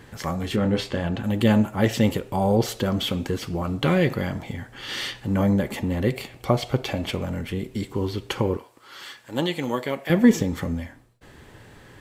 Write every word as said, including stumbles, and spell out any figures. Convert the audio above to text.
as long as you understand. And again, I think it all stems from this one diagram here, and knowing that kinetic plus potential energy equals a total. And then you can work out everything from there.